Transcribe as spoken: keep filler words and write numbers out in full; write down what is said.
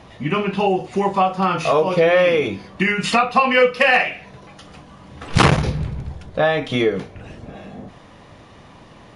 You done been told four or five times. Okay. Dude, stop telling me okay. Thank you.